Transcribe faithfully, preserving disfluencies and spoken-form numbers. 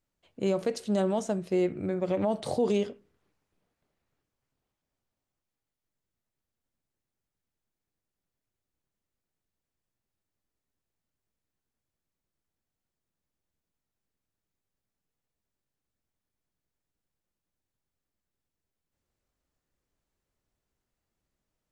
Et en fait, finalement, ça me fait me vraiment trop rire.